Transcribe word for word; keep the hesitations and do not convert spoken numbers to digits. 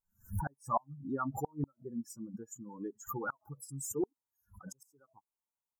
Hey Tom, yeah, I'm calling about getting some additional electrical outputs installed. I just set up a